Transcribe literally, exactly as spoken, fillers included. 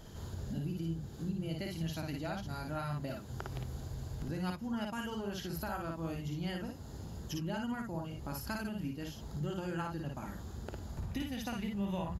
Nigdy nie tečine strategiaș na Graham Bell. Venga puna e pa lodhur shkencëtarëve apo inxhinierëve, Giuliano Marconi, pas katërmbëdhjetë vitesh, ndërtoi radhën e parë. tridhjetë e shtatë vjet më vonë,